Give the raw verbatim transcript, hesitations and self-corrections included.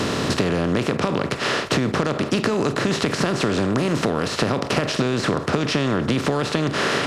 data and make it public, to put up eco-acoustic sensors in rainforests to help catch those who are poaching or deforesting,